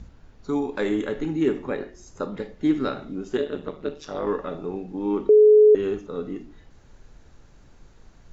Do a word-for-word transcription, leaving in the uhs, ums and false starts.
So I, I think this is quite subjective lah. You said uh, Doctor Chow are no good, this or this.